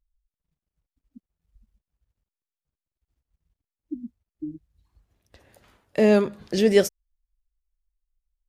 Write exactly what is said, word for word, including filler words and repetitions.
Euh, je veux dire,